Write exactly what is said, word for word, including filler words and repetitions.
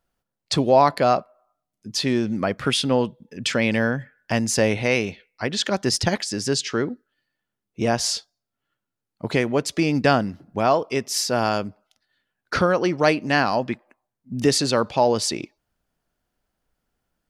to walk up to my personal trainer and say, hey, I just got this text. Is this true? Yes. Okay, what's being done? Well, it's uh, currently right now, be- this is our policy.